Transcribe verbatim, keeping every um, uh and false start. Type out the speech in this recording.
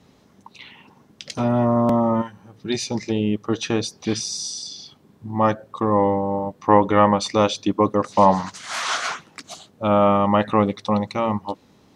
Uh, I've recently purchased this micro programmer slash debugger from uh, Microelectronica. I'm